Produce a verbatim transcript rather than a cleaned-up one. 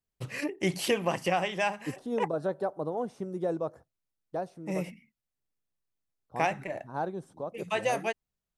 İki yıl bacağıyla. İki yıl bacak yapmadım ama şimdi gel bak. Gel şimdi bak. Kanka Kanka her gün squat yapıyor. Her bacak, gün.